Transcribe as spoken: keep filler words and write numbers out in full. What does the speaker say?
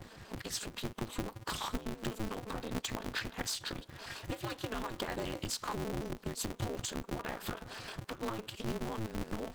is for people who are kind of not that into ancient history. If, like, you know, I get it, it's cool, it's important, whatever, but, like, you are not